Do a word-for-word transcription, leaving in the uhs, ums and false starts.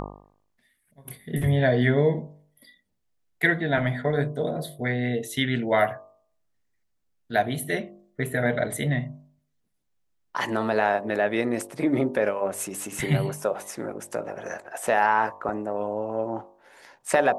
Ok, mira, yo creo que la mejor de todas fue Civil War. ¿La viste? ¿Fuiste a verla al cine? Ah, no, me la, me la vi en streaming, pero sí, sí, sí me gustó, sí me gustó, de verdad. O sea, cuando... O sea, la